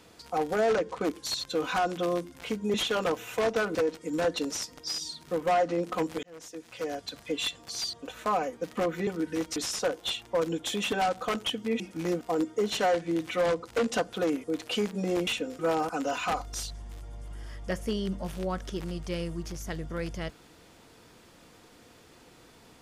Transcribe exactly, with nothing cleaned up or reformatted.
are well equipped to handle recognition of further-led emergencies, providing comprehensive care to patients. And five, the Provine-related research for nutritional contribution live on H I V drug interplay with kidney, liver, and the heart. The theme of World Kidney Day, which is celebrated